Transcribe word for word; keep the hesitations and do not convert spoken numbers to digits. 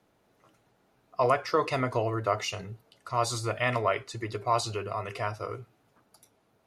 Electrochemical reduction causes the analyte to be deposited on the cathode.